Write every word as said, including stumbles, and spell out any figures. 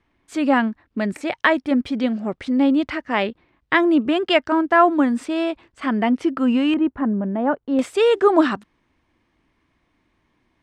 सिगां मोनसे आइटेम फिदिंहरफिन्नायनि थाखाय आंनि बेंक एकाउन्टाव मोनसे सानदांथि गैयै रिफान्ड मोन्नायाव एसे गोमोहाब।